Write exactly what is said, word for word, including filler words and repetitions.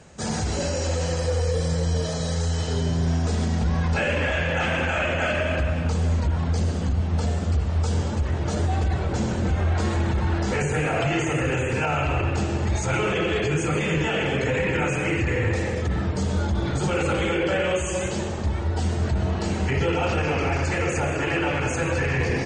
Víctor Padre, los rancheros, Santa Elena presente.